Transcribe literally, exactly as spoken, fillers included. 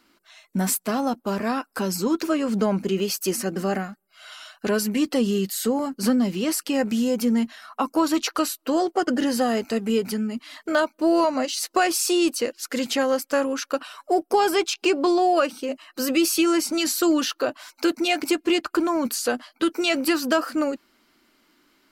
Настала пора козу твою в дом привести со двора. Разбито яйцо, занавески объедены, а козочка стол подгрызает обеденный. «На помощь! Спасите!» — вскричала старушка. «У козочки блохи!» — взбесилась несушка. «Тут негде приткнуться, тут негде вздохнуть».